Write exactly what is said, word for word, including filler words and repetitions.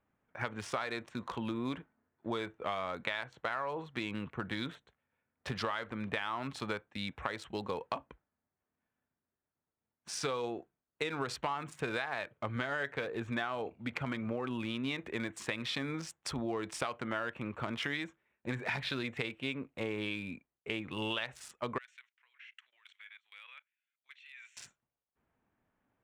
have decided to collude with uh, gas barrels being produced to drive them down so that the price will go up. So in response to that, America is now becoming more lenient in its sanctions towards South American countries and is actually taking a a less aggressive approach towards Venezuela, which is